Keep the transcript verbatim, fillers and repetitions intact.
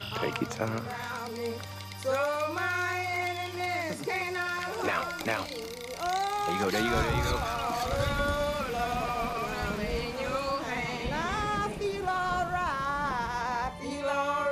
Take your time. So my enemies cannot now, now. There you go, there you go, there you go.